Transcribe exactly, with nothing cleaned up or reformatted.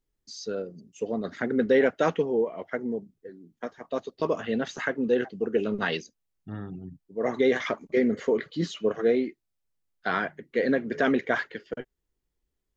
صغنن، حجم الدايره بتاعته هو او حجم الفتحه بتاعه الطبق هي نفس حجم دايره البرج اللي انا عايزها. امم وبروح جاي جاي من فوق الكيس، وبروح جاي كانك بتعمل كحك،